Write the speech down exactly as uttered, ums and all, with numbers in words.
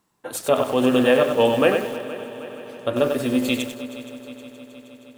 इसका अपोजिट हो जाएगा ऑगमेंट, मतलब किसी भी चीज